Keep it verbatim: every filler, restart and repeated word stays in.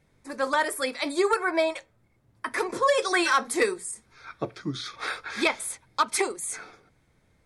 with the lettuce leaf, and you would remain completely obtuse. Obtuse? Yes, obtuse.